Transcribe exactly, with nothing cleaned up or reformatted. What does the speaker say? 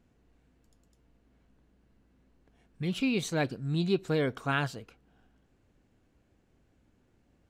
Make sure you select Media Player Classic.